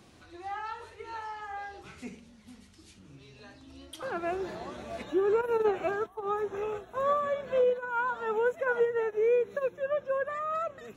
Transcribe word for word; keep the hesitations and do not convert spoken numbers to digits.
Gracias. A ver, Julián en el airport. Ay, mira, me busca mi dedito. Quiero llorar.